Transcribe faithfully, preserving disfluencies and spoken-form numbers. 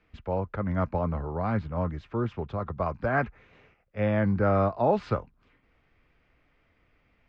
Baseball coming up on the horizon August first. We'll talk about that. And uh, also,